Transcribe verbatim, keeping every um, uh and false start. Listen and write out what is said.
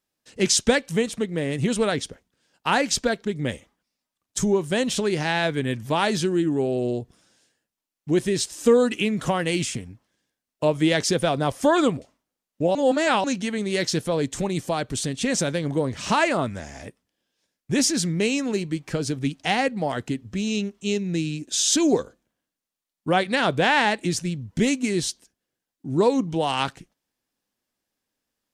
Expect Vince McMahon. Here's what I expect. I expect McMahon to eventually have an advisory role with his third incarnation of the X F L. Now, furthermore, while I'm only giving the X F L a twenty-five percent chance, and I think I'm going high on that, this is mainly because of the ad market being in the sewer right now. That is the biggest roadblock